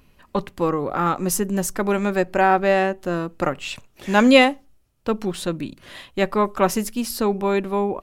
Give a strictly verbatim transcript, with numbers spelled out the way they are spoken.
odporu. A my si dneska budeme vyprávět, proč. Na mě to působí jako klasický souboj dvou